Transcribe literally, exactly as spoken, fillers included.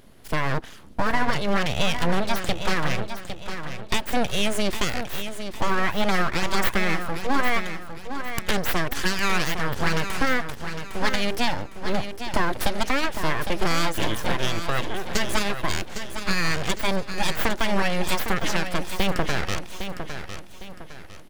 So, order what you want to eat, and then just keep going. It's an easy fix. Or, you know, I just got off of work, I'm so tired, I don't want to cook. What do you do? You go to the drive-thru, because it's really important. Exactly. Um, it's, an, it's something where you just don't have to think about it.